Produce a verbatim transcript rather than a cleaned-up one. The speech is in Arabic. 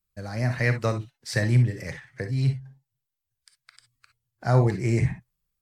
العيان هيفضل سليم للاخر. فدي اول ايه